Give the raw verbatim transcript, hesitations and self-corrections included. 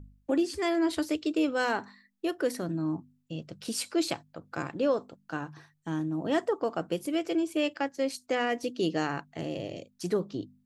オリジナルの書籍では、よくその、えーと、寄宿舎とか寮とか、あの親と子が別々に生活した時期が、えー、児童期